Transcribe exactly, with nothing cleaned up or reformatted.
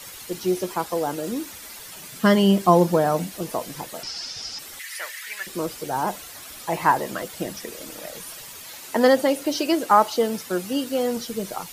the juice of half a lemon, honey, olive oil, and salt and pepper. So pretty much most of that I had in my pantry anyways. And then it's nice because she gives options for vegans. She gives